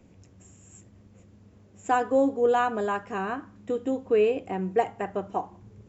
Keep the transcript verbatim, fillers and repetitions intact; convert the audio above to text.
Sago Gula Melaka Tutu Kueh and Black Pepper Pork